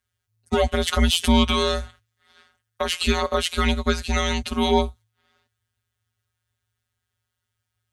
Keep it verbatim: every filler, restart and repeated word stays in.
Não, praticamente tudo. Acho que, acho que a única coisa que não entrou